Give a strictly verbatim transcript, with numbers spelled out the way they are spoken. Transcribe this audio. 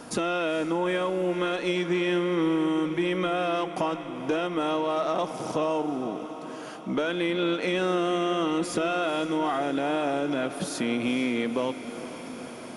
الإنسان يومئذ بما قدم وأخر بل الإنسان على نفسه بصير